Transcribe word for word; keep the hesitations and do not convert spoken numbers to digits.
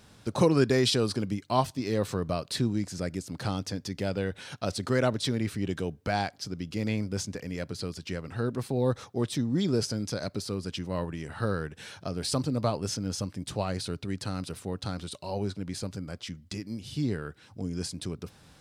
The Quote of the Day show is going to be off the air for about two weeks as I get some content together. Uh, it's a great opportunity for you to go back to the beginning, listen to any episodes that you haven't heard before, or to re-listen to episodes that you've already heard. Uh, there's something about listening to something twice or three times or four times. There's always going to be something that you didn't hear when you listen to it the